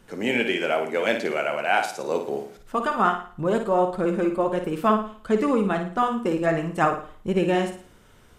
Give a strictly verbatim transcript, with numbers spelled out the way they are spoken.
community that I would go into, and I would ask the local. 霍金話：每一個佢去過嘅地方，佢都會問當地嘅領袖：你哋嘅